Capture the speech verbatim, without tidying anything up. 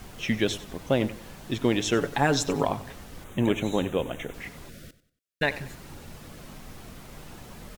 which you just proclaimed, is going to serve as the rock in which I'm going to build my church. That